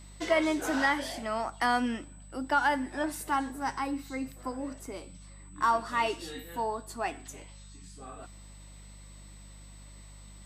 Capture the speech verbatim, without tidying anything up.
We're going international. Um, we've got a Lufthansa A three forty, L H four twenty.